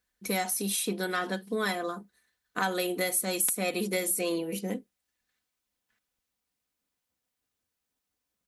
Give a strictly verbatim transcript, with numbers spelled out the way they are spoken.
ter assistido nada com ela, além dessas séries, desenhos, né?